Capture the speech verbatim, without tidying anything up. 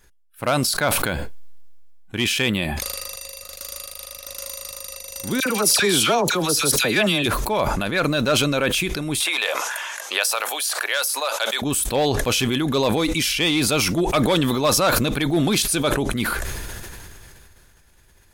Франц Кафка. Решение. Вырваться из жалкого состояния легко, наверное, даже нарочитым усилием. Я сорвусь с кресла, обегу стол, пошевелю головой и шеей, зажгу огонь в глазах, напрягу мышцы вокруг них.